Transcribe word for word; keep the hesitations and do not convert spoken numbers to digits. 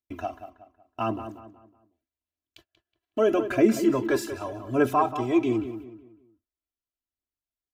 求。阿們。我哋讀啟示錄嘅時候，我哋發現一件